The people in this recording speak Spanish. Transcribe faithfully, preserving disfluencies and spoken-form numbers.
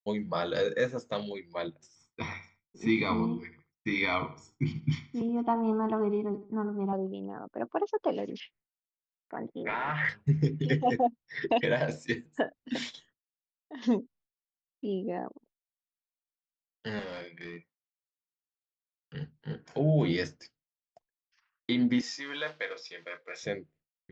Muy mala, e- esa está muy mala. Sigamos, Sí, mejor, sigamos. sí, yo también no lo hubiera, no lo hubiera adivinado, pero por eso te lo dije. Continuemos. Ah, gracias. Sigamos. Ok. Mm, mm. Uy, este. Invisible, pero siempre presente.